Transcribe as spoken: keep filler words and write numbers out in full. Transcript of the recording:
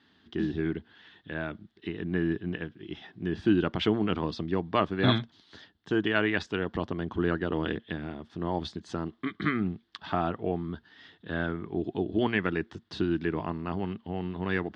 i hur eh, ni, ni, ni fyra personer då, som jobbar. För vi har mm. haft tidigare gäster, jag pratade med en kollega då, eh, för några avsnitt sedan här om, eh, och, och hon är väldigt tydlig då, Anna, hon, hon, hon har jobbat